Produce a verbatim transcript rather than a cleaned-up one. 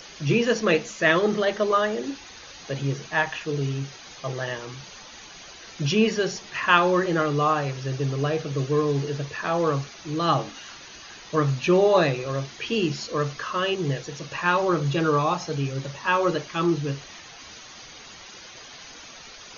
Jesus might sound like a lion, but he is actually a lamb. Jesus' power in our lives and in the life of the world is a power of love, or of joy, or of peace, or of kindness. It's a power of generosity, or the power that comes with